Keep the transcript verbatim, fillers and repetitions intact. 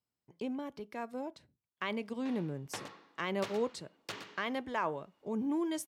immer dicker wird? Eine grüne Münze, eine rote, eine blaue und nun ist